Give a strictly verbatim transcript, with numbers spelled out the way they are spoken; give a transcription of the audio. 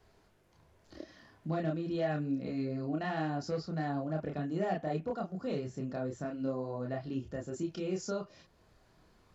Bueno, Miriam, eh, una, sos una, una precandidata. Hay pocas mujeres encabezando las listas, así que eso